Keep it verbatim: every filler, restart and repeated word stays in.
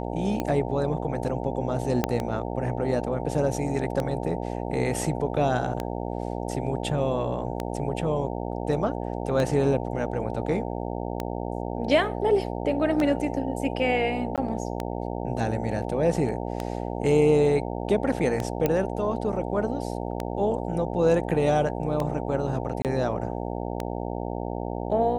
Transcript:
y ahí podemos comentar un poco más del tema. Por ejemplo, ya te voy a empezar así directamente, eh, sin poca, sin mucho, sin mucho tema. Te voy a decir la primera pregunta, ¿ok? Ya, dale, tengo unos minutitos, así que vamos. Dale, mira, te voy a decir, eh, ¿qué prefieres? ¿Perder todos tus recuerdos o no poder crear nuevos recuerdos a partir de ahora? O